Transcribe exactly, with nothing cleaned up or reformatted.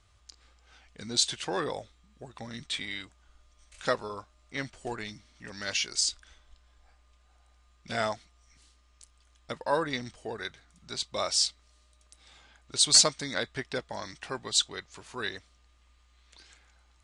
In this tutorial, we're going to cover importing your meshes. Now, I've already imported this bus. This was something I picked up on TurboSquid for free.